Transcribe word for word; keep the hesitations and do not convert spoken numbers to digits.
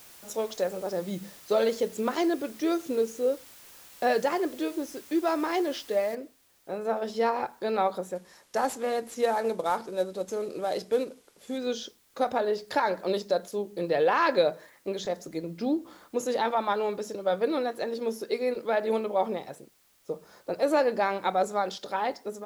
zurückstellst, dann sagt er, wie? Soll ich jetzt meine Bedürfnisse, äh, deine Bedürfnisse über meine stellen? Dann sage ich, ja, genau, Christian. Das wäre jetzt hier angebracht in der Situation, weil ich bin physisch, körperlich krank und nicht dazu in der Lage, in Geschäft zu gehen. Du musst dich einfach mal nur ein bisschen überwinden und letztendlich musst du eh gehen, weil die Hunde brauchen ja Essen. So, dann ist er gegangen, aber es war ein Streit, das war